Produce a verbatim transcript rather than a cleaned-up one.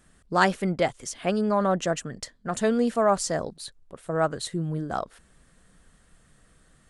Life and death is hanging on our judgment, not only for ourselves, but for others whom we love.